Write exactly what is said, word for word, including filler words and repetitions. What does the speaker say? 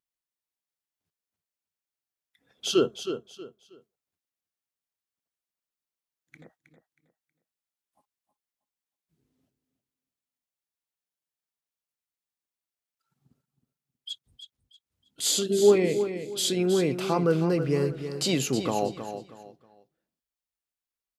是是是是。是因为是因为他们那边技术高。